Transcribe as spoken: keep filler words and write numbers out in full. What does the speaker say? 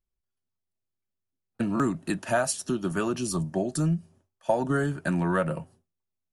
En route it passed through the villages of Bolton, Palgrave and Loretto.